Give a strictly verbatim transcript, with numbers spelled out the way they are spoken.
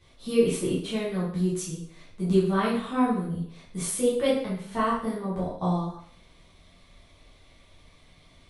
Here is the eternal beauty, the divine harmony, the sacred and fathomable all.